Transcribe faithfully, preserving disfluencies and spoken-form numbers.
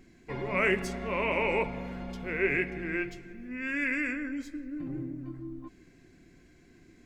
Right now, take it easy.